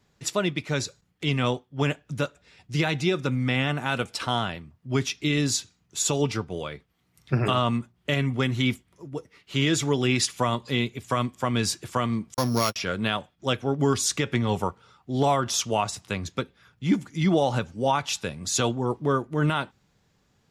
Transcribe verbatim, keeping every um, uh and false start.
It's funny because, you know, when the the idea of the man out of time, which is Soldier Boy, mm-hmm. um, and when he he is released from from from his from from Russia. Now, like we're we're skipping over large swaths of things, but you you all have watched things, so we're we're we're not